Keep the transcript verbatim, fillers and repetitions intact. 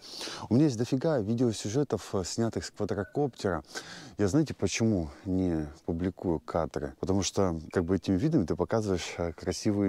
У меня есть дофига видеосюжетов, снятых с квадрокоптера. Я, знаете, почему не публикую кадры? Потому что, как бы, этим видом ты показываешь красивые